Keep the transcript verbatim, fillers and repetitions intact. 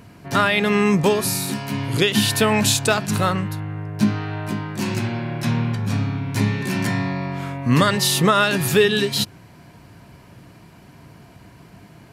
einem Bus Richtung Stadtrand. Manchmal will ich